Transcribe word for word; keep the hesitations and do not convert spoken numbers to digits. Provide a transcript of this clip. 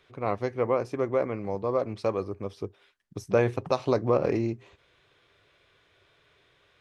ممكن على فكرة بقى سيبك بقى من الموضوع بقى المسابقة ذات نفسه، بس ده يفتح لك بقى ايه.